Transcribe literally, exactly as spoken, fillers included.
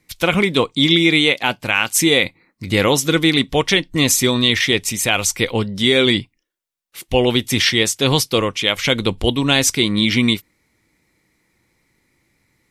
Vtrhli do Ilírie a Trácie, kde rozdrvili početne silnejšie cisárske oddiely. V polovici šiesteho storočia však do Podunajskej nížiny